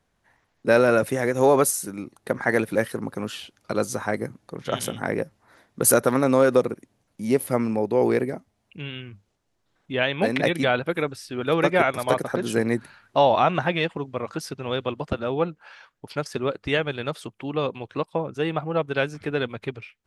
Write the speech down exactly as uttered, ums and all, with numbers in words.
لا لا لا، في حاجات، هو بس الكام حاجة اللي في الآخر ما كانوش ألذ حاجة، ما كانوش أحسن امم. حاجة. بس أتمنى إن هو يقدر يفهم الموضوع ويرجع. امم. يعني لأن ممكن يرجع أكيد على فكره، بس لو تفتقد رجع انا ما تفتقد حد اعتقدش. زي ندي. اه، اهم حاجه يخرج بره قصه ان هو يبقى البطل الاول، وفي نفس الوقت يعمل لنفسه بطوله مطلقه زي محمود عبد العزيز كده لما كبر.